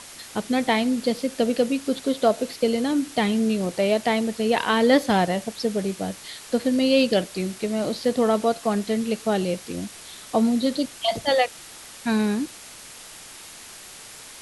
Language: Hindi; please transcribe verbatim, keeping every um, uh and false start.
अपना टाइम, जैसे कभी कभी कुछ कुछ टॉपिक्स के लिए ना टाइम नहीं होता है, या टाइम मतलब या आलस आ रहा है सबसे बड़ी बात, तो फिर मैं यही करती हूँ कि मैं उससे थोड़ा बहुत कंटेंट लिखवा लेती हूँ। और मुझे तो ऐसा लग हाँ।